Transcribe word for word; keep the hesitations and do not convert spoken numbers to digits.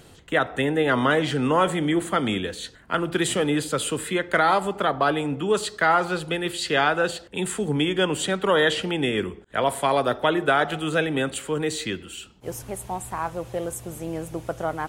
que atendem a mais de nove mil famílias. A nutricionista Sofia Cravo trabalha em duas casas beneficiadas em Formiga, no Centro-Oeste mineiro. Ela fala da qualidade dos alimentos fornecidos. Eu sou responsável pelas cozinhas do Patronato